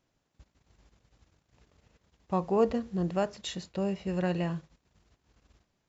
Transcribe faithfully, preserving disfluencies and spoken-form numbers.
погода на двадцать шестое февраля